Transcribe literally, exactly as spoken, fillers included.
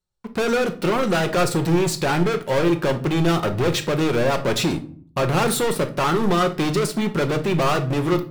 Rockefeller ત્રણ દાયકા સુધી સ્ટેન્ડર્ડ ઓઇલ કંપનીના અધ્યક્ષ પદે રહ્યા પછી અઢારસો સત્તાણુંમાં તેજસ્વી પ્રગતિ બાદ નિવૃત્ત